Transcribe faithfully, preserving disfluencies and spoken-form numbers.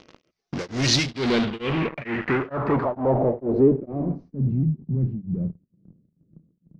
La musique de l'album a été intégralement composée par Sajid Wajid.